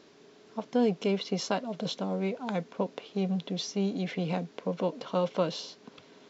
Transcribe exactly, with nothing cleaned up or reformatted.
after he gave his side of the story I probed him to see if he had provoked her first